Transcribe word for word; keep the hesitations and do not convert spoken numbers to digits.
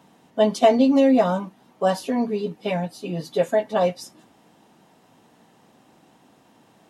When tending their young, western grebe parents use different types